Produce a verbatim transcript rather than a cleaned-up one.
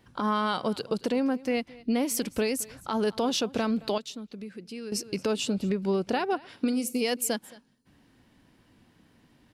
а от отримати не сюрприз, але то, що прям точно тобі хотілося і точно тобі було треба, мені здається,